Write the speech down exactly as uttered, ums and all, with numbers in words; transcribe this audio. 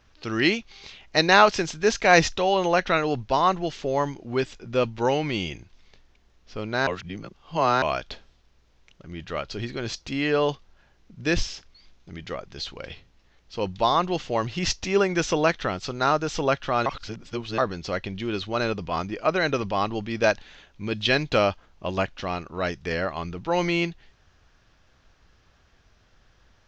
three. And now, since this guy stole an electron, a bond will form with the bromine. So now, let me draw it. So he's going to steal this. Let me draw it this way. So a bond will form. He's stealing this electron. So now this electron is carbon. So I can do it as one end of the bond. The other end of the bond will be that magenta electron right there on the bromine.